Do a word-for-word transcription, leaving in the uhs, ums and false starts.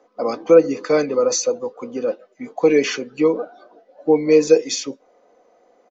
Abaturage kandi barasabwa kugira ibikoresho byo kumeza isuku.